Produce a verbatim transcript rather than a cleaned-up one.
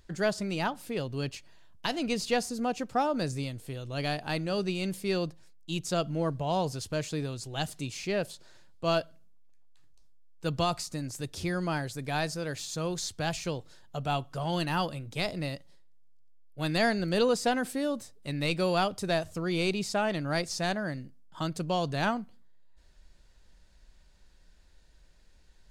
addressing the outfield, which I think is just as much a problem as the infield. Like, I, I know the infield eats up more balls, especially those lefty shifts, but the Buxtons, the Kiermaiers, the guys that are so special about going out and getting it, when they're in the middle of center field and they go out to that three eighty sign in right center and hunt a ball down,